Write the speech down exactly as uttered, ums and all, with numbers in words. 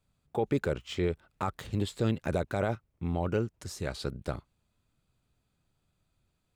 کوپِیکَر چھےٚ اکھ ہِندوستٲنۍ اداکارہ، ماڈل تہٕ سیاست دان۔